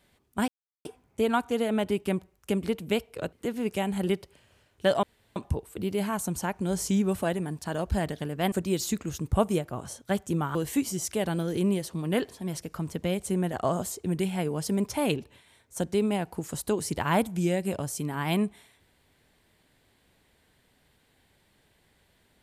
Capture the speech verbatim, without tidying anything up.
Nej, det er nok det der med, at det er gemt, gemt lidt væk, og det vil vi gerne have lidt lavet om, om på, fordi det har som sagt noget at sige, hvorfor er det, man tager det op her, er det relevant, fordi at cyklusen påvirker os rigtig meget. Både fysisk sker der noget inde i os hormonelt, som jeg skal komme tilbage til, men, også, men det her er jo også mentalt. Så det med at kunne forstå sit eget virke og sin egen